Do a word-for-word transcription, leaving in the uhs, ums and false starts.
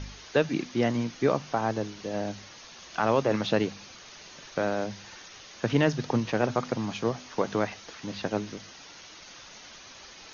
ده بي يعني بيقف على ال- على وضع المشاريع. ف ففي ناس بتكون شغالة في أكتر من مشروع في وقت واحد، في ناس شغالة